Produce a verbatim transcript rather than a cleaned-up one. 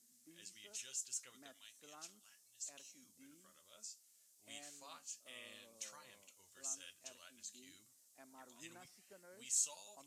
as we just discovered there might be a gelatinous cube in front of us, we fought and triumphed over said gelatinous cube. And we solved